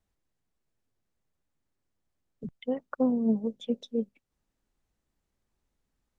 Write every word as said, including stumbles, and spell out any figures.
D'accord, ok, ok.